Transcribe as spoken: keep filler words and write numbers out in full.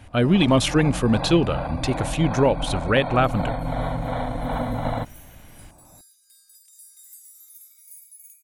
I really must ring for Matilda and take a few drops of red lavender.